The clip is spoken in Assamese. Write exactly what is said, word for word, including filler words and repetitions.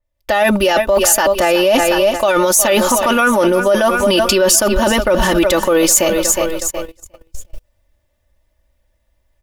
তাৰ ব্যাপক ছাটাইয়ে কৰ্মচাৰীসকলৰ মনোবলক নেতিবাচকভাৱে প্ৰভাৱিত কৰিছে।